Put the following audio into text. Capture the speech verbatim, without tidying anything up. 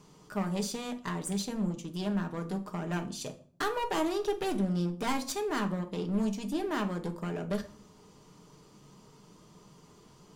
کاهش ارزش موجودی مواد و کالا میشه. اما برای اینکه بدونیم در چه مواقعی موجودی مواد و کالا به